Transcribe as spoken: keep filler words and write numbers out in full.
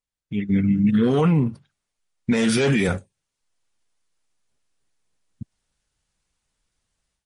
نون. نيجيريا.